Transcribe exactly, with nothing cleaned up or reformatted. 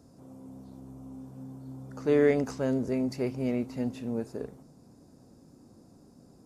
Clearing, cleansing, taking any tension with it.